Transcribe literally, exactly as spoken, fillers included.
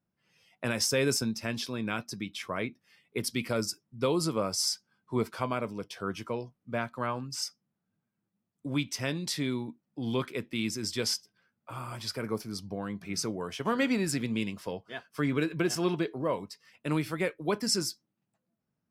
And I say this intentionally not to be trite. It's because those of us who have come out of liturgical backgrounds, we tend to look at these as just, oh, I just got to go through this boring piece of worship. Or maybe it is even meaningful yeah. for you, but, it, but it's yeah. a little bit rote. And we forget what this is.